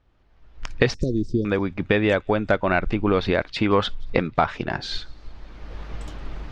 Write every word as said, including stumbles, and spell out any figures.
Esta edición de Wikipedia cuenta con artículos y archivos en páginas.